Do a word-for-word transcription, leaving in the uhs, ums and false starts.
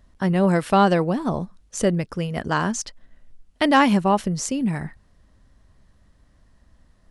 "I know her father well," said McLean at last, "and I have often seen her."